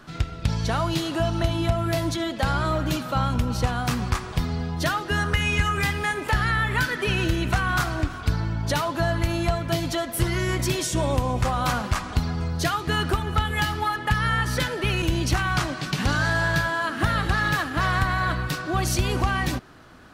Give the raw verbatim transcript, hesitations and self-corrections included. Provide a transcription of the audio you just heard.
找一个没有人知道的方向，找个没有人能打扰的地方，找个理由对着自己说话，找个空房让我大声地唱，哈哈哈哈，我喜欢。